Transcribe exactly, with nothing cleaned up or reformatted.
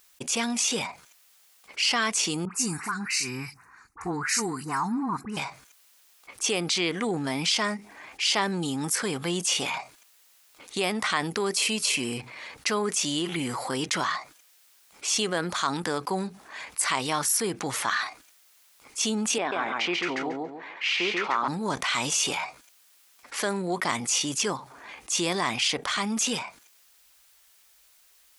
江县，杀秦尽方时，朴树遥莫辨。见至鹿门山，山明翠微浅。言谈多曲曲，舟楫屡回转。昔闻庞德公，采药遂不返。今见尔之竹，石床卧台险。分无感其旧，结览是攀见。